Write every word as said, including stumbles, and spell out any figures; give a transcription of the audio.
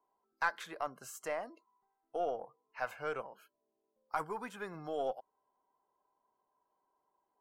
actually understand or have heard of. I will be doing more